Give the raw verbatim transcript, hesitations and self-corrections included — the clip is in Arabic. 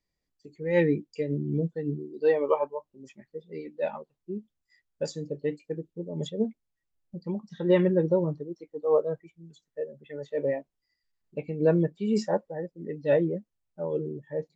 تكراري كان ممكن يضيع من الواحد وقت ومش محتاج أي إبداع أو تفكير، بس أنت بتعيد كتابة كود أو ما شابه، أنت ممكن تخليه يعمل لك دوا. أنت بتكتب دوا ده مفيش منه استفادة، مفيش ما شابه يعني. لكن لما تيجي ساعات في الحاجات الإبداعية أو الحاجات